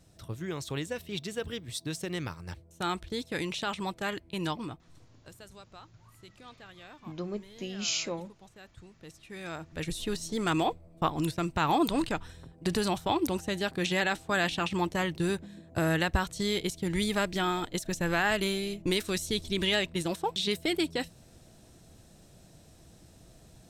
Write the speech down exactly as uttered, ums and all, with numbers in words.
Revue hein, sur les affiches des abribus de Seine-et-Marne. Ça implique une charge mentale énorme. Ça se voit pas, c'est que intérieur. Думать ты еще. Il faut penser à tout parce que euh, bah, je suis aussi maman. Enfin, nous sommes parents donc de deux enfants. Donc ça veut dire que j'ai à la fois la charge mentale de euh, la partie est-ce que lui il va bien, est-ce que ça va aller. Mais il faut aussi équilibrer avec les enfants. J'ai fait des cafés.